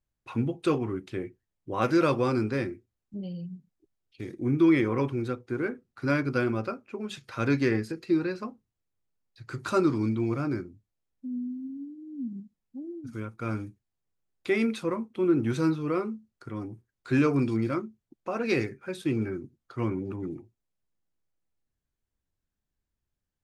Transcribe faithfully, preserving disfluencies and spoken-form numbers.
반복적으로 이렇게 와드라고 하는데 네. 이렇게 운동의 여러 동작들을 그날 그날마다 조금씩 다르게 세팅을 해서 이제 극한으로 운동을 하는 음. 음. 그래서 약간 게임처럼 또는 유산소랑 그런 근력 운동이랑 빠르게 할 수 있는 그런 운동이에요.